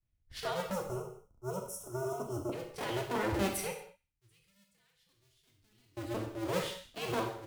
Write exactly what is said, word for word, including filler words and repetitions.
সম্ভবত মিক্সড মনোগ্রুপে চালু করা হয়েছে, যেখানে চার সদস্যের দলে দুজন পুরুষ এবং